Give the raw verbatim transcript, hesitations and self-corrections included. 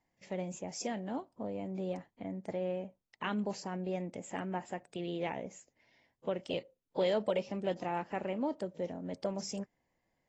diferenciación, ¿no? Hoy en día, entre ambos ambientes, ambas actividades. Porque puedo, por ejemplo, trabajar remoto, pero me tomo cinco